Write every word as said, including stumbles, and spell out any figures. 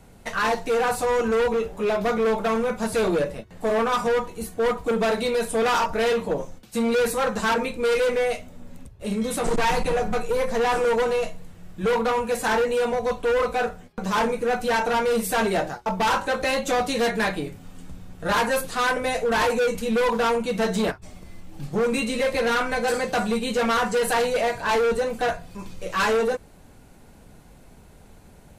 आज तेरह सौ लोग लगभग लॉकडाउन में फंसे हुए थे। कोरोना हॉट स्पॉट कुलबर्गी में सोलह अप्रैल को सिंगलेश्वर धार्मिक मेले में हिंदू समुदाय के लगभग एक हजार लोगों ने लॉकडाउन के सारे नियमों को तोड़कर धार्मिक रथ यात्रा में हिस्सा लिया था। अब बात करते हैं चौथी घटना की। राजस्थान में उड़ाई गई थी लॉकडाउन की धज्जियां। बूंदी जिले के रामनगर में तबलीगी जमात जैसा ही एक आयोजन कर, आयोजन